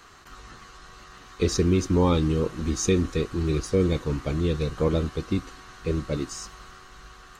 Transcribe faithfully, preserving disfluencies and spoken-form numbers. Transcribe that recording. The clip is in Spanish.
Ese mismo año Vicente ingresó en la compañía de Roland Petit en París.